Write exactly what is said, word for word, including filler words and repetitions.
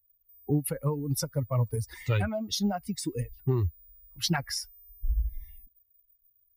وف... ونسكر البارونتيز. طيب. اما مش نعطيك سؤال مم. مش نعكس